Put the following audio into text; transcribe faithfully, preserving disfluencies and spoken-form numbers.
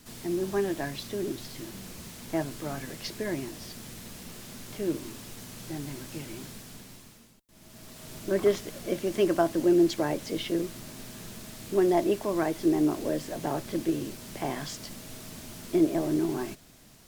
And we wanted our students to have a broader experience, too, than they were getting. Well, just if you think about the women's rights issue, when that Equal Rights Amendment was about to be passed in Illinois,